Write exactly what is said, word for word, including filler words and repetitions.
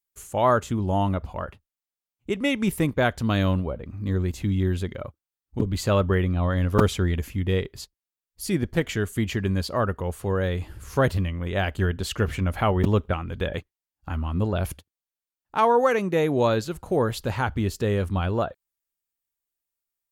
far too long apart. It made me think back to my own wedding, nearly two years ago. We'll be celebrating our anniversary in a few days. See the picture featured in this article for a frighteningly accurate description of how we looked on the day. I'm on the left. Our wedding day was, of course, the happiest day of my life.